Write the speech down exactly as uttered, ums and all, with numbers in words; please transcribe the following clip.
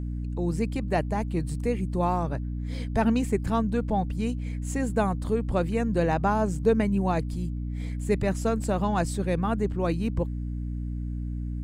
aux équipes d'attaque du territoire. Parmi ces trente-deux pompiers, six d'entre eux proviennent de la base de Maniwaki. Ces personnes seront assurément déployées pour